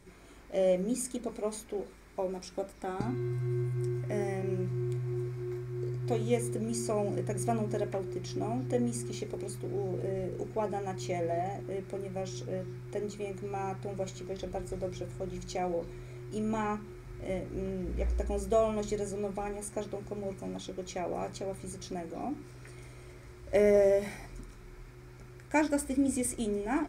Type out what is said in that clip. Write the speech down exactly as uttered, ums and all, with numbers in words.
E, miski po prostu, o na przykład ta, e, to jest misą tak zwaną terapeutyczną. Te miski się po prostu u, y, układa na ciele, y, ponieważ y, ten dźwięk ma tą właściwość, że bardzo dobrze wchodzi w ciało i ma y, y, jak taką zdolność rezonowania z każdą komórką naszego ciała, ciała fizycznego. Y, każda z tych mis jest inna